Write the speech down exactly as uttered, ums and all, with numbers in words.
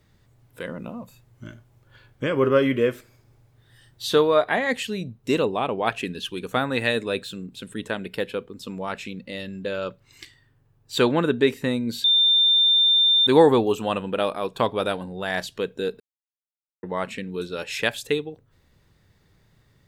Fair enough. Yeah. Yeah. What about you, Dave? So uh, I actually did a lot of watching this week. I finally had like some, some free time to catch up on some watching. And uh, so one of the big things, The Orville was one of them, but I'll, I'll talk about that one last. But the, the watching was uh, Chef's Table.